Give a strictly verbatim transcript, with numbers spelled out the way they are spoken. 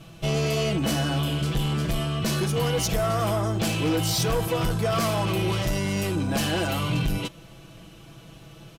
now, 'cause when it's gone, well, it's so far gone away now.